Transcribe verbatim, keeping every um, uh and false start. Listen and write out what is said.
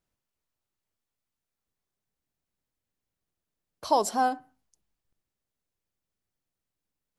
套餐。